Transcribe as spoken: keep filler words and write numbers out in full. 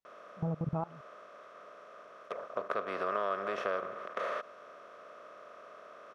Non la puoi fare. Ho capito, no, invece